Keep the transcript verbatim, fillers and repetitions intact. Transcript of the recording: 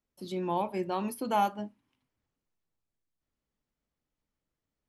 de imóveis, dá uma estudada.